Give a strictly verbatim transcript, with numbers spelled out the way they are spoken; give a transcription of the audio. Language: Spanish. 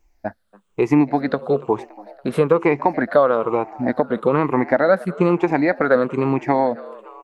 Es muy poquitos cupos. Y siento que es complicado, la verdad. Es complicado. Por ejemplo, mi carrera sí tiene mucha salida, pero también tiene mucho.